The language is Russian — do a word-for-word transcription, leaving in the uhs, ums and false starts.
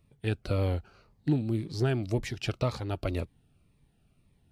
Это, ну, мы знаем, в общих чертах она понятна.